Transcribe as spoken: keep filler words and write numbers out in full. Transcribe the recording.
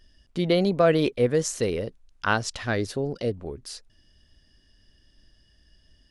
"Did anybody ever see it?" asked Hazel Edwards.